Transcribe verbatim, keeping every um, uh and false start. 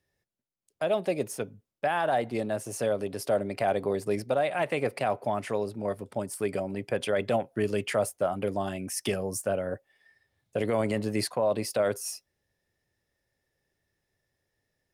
I don't think it's a bad idea necessarily to start him in categories leagues, but I, I think if Cal Quantrill is more of a points league only pitcher, I don't really trust the underlying skills that are that are going into these quality starts.